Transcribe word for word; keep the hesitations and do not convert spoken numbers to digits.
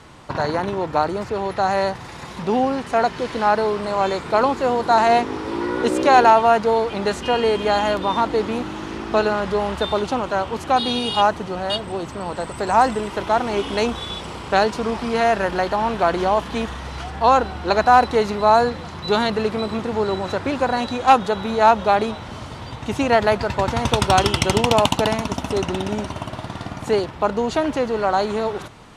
होता है, यानी वो गाड़ियों से होता है, धूल सड़क के किनारे उड़ने वाले कणों से होता है। इसके अलावा जो इंडस्ट्रियल एरिया है वहाँ पे भी पल, जो उनसे पोल्यूशन होता है उसका भी हाथ जो है वो इसमें होता है। तो फ़िलहाल दिल्ली सरकार ने एक नई पहल शुरू की है, रेड लाइट ऑन गाड़ी ऑफ की, और लगातार केजरीवाल जो हैं दिल्ली के मुख्यमंत्री वो लोगों से अपील कर रहे हैं कि अब जब भी आप गाड़ी किसी रेड लाइट पर पहुँचें तो गाड़ी ज़रूर ऑफ़ करें। इससे दिल्ली से प्रदूषण से जो लड़ाई है